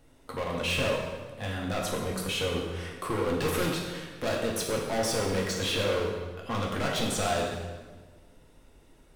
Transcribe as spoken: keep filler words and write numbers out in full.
go out on the show. And that's what makes the show cool and different, but it's what also makes the show on the production side